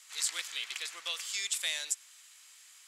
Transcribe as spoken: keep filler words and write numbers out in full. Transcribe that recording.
is with me because we're both huge fans.